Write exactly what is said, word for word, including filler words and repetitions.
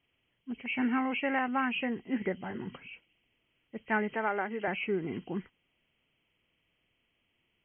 Mutta hän halusi elää vain sen yhden vaimon kanssa. Että oli tavallaan hyvä syy niin kuin